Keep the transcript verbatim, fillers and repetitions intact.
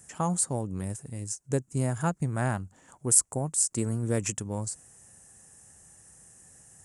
household myth is that the happy man was caught stealing vegetables.